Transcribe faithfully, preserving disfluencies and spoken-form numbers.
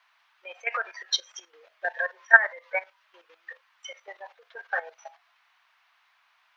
Nei secoli successivi la tradizione del Thanksgiving si è estesa a tutto il paese.